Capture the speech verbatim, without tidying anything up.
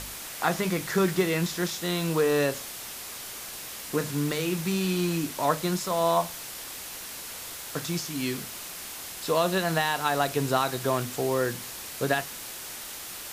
I think it could get interesting with with maybe Arkansas or T C U. So other than that, I like Gonzaga going forward, but that